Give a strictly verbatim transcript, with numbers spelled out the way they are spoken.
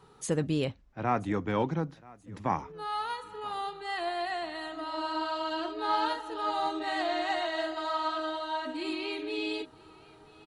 Srbije. Radio Beograd dva.